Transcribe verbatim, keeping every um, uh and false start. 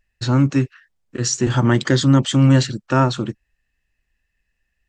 interesante. Este, Jamaica es una opción muy acertada, sobre